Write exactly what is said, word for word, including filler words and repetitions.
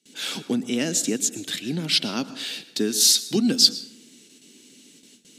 Und er ist jetzt im Trainerstab des Bundes.